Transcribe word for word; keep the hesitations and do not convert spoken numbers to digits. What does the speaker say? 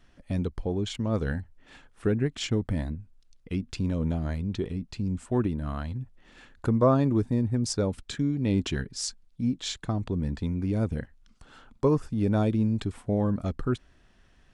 and a Polish mother, Frédéric Chopin, eighteen oh nine to eighteen forty-nine, combined within himself two natures, each complementing the other, both uniting to form a person.